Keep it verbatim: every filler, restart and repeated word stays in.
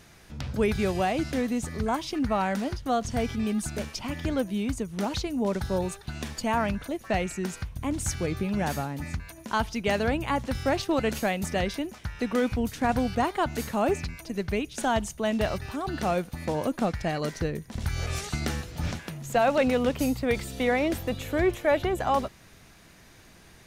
Weave your way through this lush environment while taking in spectacular views of rushing waterfalls, towering cliff faces and sweeping ravines. After gathering at the Freshwater train station, the group will travel back up the coast to the beachside splendour of Palm Cove for a cocktail or two. So when you're looking to experience the true treasures of